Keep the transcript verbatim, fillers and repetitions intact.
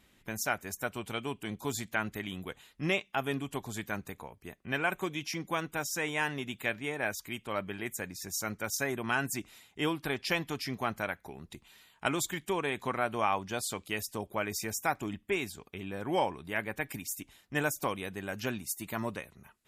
Pensate, è stato tradotto in così tante lingue, né ha venduto così tante copie. Nell'arco di cinquantasei anni di carriera ha scritto la bellezza di sessantasei romanzi e oltre centocinquanta racconti. Allo scrittore Corrado Augias ho chiesto quale sia stato il peso e il ruolo di Agatha Christie nella storia della giallistica moderna.